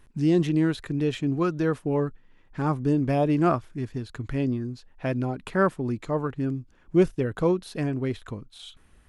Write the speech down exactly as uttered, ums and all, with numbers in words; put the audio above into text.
The engineer's condition would, therefore, have been bad enough if his companions had not carefully covered him with their coats and waistcoats.